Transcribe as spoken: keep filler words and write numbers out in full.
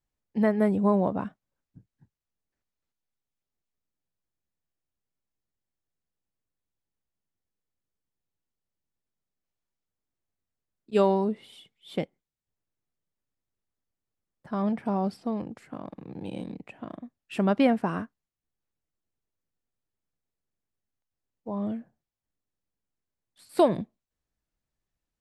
那那你问我吧。有选唐朝、宋朝、明朝，什么变法？王宋